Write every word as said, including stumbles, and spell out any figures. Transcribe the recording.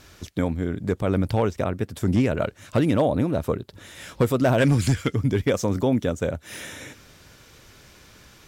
nu om hur det parlamentariska arbetet fungerar. Jag hade ingen aning om det här förut. Har jag fått lära mig under, under resans gång, kan jag säga.